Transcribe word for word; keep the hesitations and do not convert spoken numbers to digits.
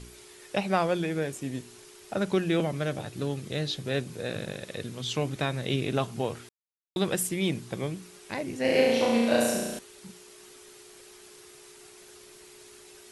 احنا عملنا ايه بقى يا سيدي؟ انا كل يوم عمال ابعت لهم يا شباب، آه المشروع بتاعنا ايه، إيه الاخبار؟ كنا مقسمين تمام، عادي زي اي مشروع بيتقسم.